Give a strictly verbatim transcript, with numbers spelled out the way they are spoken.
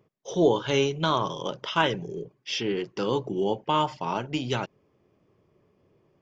霍黑纳尔泰姆是德国巴伐利亚州的一个市镇。